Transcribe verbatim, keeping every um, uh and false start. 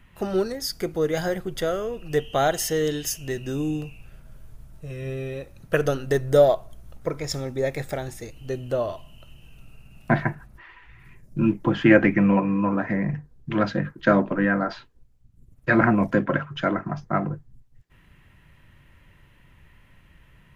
comunes que podrías haber escuchado de parcels, de do, eh, perdón, de do, porque se me olvida que es francés, de do. Mm, Pues fíjate que no, no las he, no las he escuchado, pero ya las, ya las anoté para escucharlas más tarde.